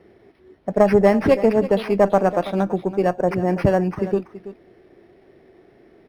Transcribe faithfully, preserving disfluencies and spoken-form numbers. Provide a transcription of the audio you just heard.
La presidència, que és exercida per la persona que ocupi la presidència de l'institut.